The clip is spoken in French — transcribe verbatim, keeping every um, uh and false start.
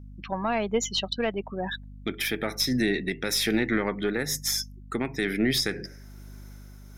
Pour moi, aider, c'est surtout la découverte. Donc tu fais partie des, des passionnés de l'Europe de l'Est. Comment t'es venue cette